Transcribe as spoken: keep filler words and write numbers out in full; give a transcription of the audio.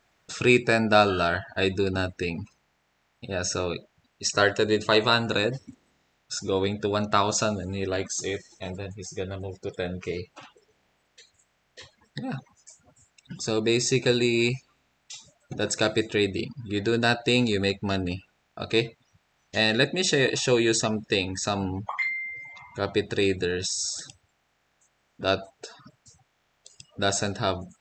free ten dollar, I do nothing. Yeah, so he started with five hundred, it's going to one thousand and he likes it, and then he's gonna move to ten K. Yeah. So basically, that's copy trading. You do nothing, you make money. Okay? And let me sh show you something, some copy traders that doesn't have